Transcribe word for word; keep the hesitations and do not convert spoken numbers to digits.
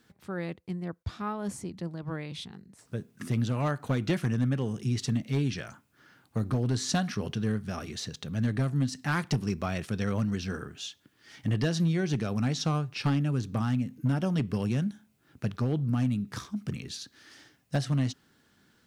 for it in their policy deliberations. But things are quite different in the Middle East and Asia, where gold is central to their value system, and their governments actively buy it for their own reserves. And a dozen years ago, when I saw China was buying it, not only bullion, but gold mining companies, that's when I